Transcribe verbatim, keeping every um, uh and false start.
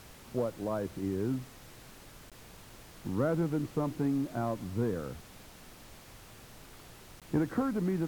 what life is, rather than something out there. It occurred to me that